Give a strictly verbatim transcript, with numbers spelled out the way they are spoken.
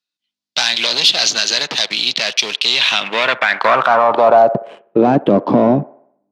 بنگلادش از نظر طبیعی در جلگه هموار بنگال قرار دارد و داکا